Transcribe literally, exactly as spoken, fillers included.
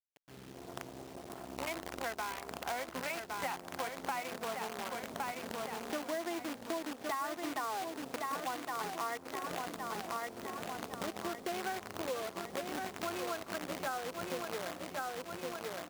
Wind turbines are a great step towards fighting global warming. So we're raising forty thousand dollars on our tab, which will save our school twenty-one hundred dollars a year.